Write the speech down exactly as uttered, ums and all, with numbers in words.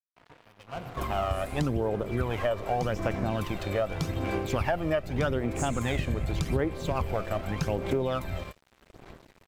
Uh, in the world that really has all that technology together. So having that together in combination with this great software company called Tula,